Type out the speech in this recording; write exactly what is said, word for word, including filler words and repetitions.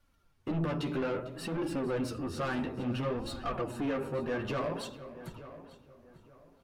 In particular, civil servants resigned in droves out of fear for their jobs.